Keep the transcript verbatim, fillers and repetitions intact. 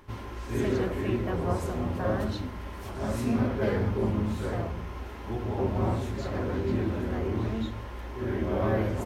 Seja feita a vossa vontade, assim na terra como no céu. O pão nosso de cada dia nos dai hoje, perdoai